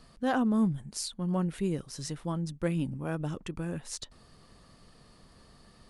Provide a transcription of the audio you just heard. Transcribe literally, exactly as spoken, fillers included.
There are moments when one feels as if one's brain were about to burst.